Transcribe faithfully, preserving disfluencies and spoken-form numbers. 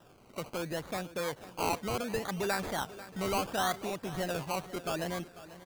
custodial center, uploading din ambulansya mula sa P N P General Hospital. And then